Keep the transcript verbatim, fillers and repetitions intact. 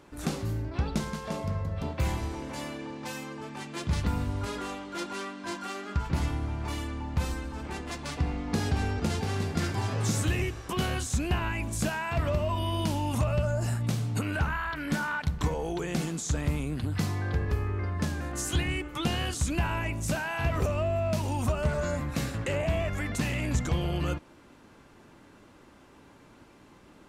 Sleepless nights are over, and I'm not going insane. Sleepless nights are over, everything's gonna